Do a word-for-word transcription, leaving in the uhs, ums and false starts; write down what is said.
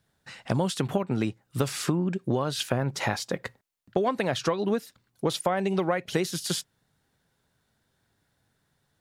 And most importantly, the food was fantastic. But one thing I struggled with was finding the right places to stay.